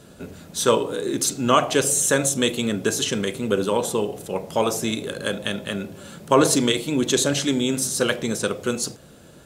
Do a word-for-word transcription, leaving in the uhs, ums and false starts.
So it's not just sense making and decision making, but it's also for policy and, and, and policy making, which essentially means selecting a set of principles.